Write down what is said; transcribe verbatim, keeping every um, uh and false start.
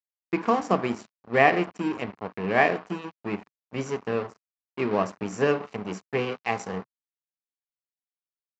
Because of its rarity and popularity with visitors, it was preserved and displayed as a